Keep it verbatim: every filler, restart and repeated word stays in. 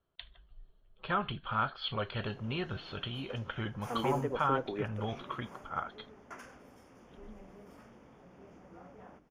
County parks located near the city include McCollum Park and North Creek Park.